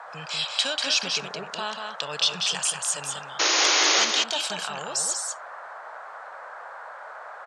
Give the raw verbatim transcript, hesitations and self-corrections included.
Türkisch mit dem Opa, Deutsch im Klassenzimmer. Man geht davon aus,